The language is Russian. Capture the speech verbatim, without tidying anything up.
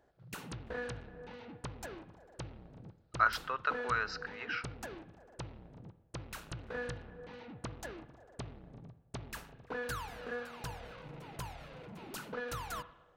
А что такое сквиш?